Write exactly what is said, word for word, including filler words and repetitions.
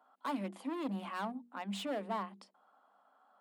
I heard three anyhow, I'm sure of that.